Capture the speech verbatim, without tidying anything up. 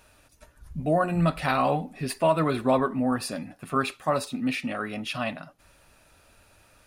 Born in Macau, his father was Robert Morrison, the first Protestant missionary in China.